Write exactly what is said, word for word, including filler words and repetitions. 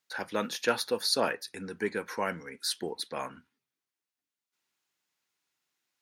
have lunch just off-site in the bigger primary sports barn.